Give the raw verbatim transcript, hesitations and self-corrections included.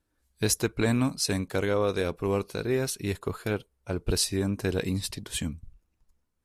Este pleno se encargaba de aprobar tareas y escoger al presidente de la institución.